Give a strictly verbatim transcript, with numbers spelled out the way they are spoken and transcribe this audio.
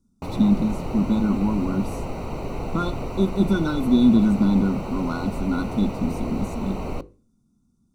changes for better or worse. But it, it's a nice game to just kind of relax and not take too seriously.